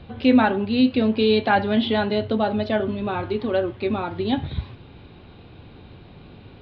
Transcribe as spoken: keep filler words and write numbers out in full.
के मारूंगी क्योंकि ताजवंश आंदे तो बाद मैं झाड़ू नहीं मारती, थोड़ा रुक के मारती हाँ।